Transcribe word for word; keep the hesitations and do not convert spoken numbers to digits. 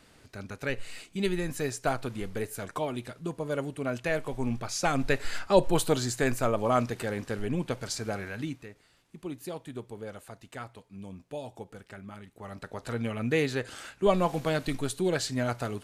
ottantatré, in evidenza è stato di ebbrezza alcolica. Dopo aver avuto un alterco con un passante, ha opposto resistenza alla volante che era intervenuta per sedare la lite. I poliziotti, dopo aver faticato non poco per calmare il quarantaquattrenne olandese, lo hanno accompagnato in questura e segnalata